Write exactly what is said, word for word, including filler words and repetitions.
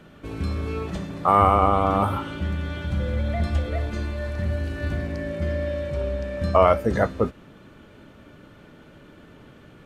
Uh, oh, I think I put